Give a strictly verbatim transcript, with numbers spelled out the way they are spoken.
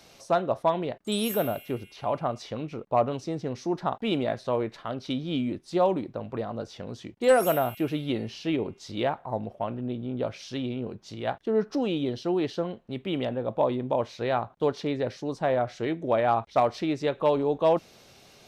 三个方面。第一个呢，就是调畅情志，保证心情舒畅，避免所谓长期抑郁、焦虑等不良的情绪。第二个呢，就是饮食有节啊，我们《黄帝内经》叫食饮有节，就是注意饮食卫生，你避免这个暴饮暴食呀，多吃一些蔬菜呀、水果呀，少吃一些高油高